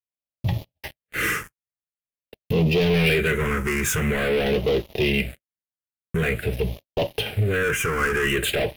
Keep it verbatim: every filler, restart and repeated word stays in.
Well, generally they're going to be somewhere around about the length of the butt there, so either you'd stop